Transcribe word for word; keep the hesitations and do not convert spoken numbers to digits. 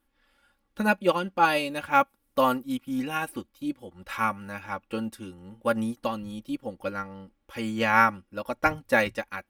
ถ้านับย้อนไปนะครับตอน อี พี ล่าสุดที่ผมทำนะครับจนถึงวันนี้ตอนนี้ที่ผมกำลังพยายามแล้วก็ตั้งใจจะอัด